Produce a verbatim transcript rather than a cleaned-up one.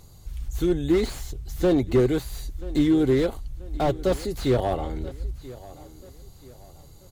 Tullis taneggarut i uriɣ, aṭas i tt-yeɣran.